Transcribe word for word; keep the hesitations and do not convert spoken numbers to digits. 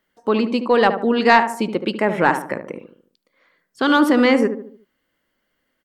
político La Pulga, si te picas, ráscate. Son once meses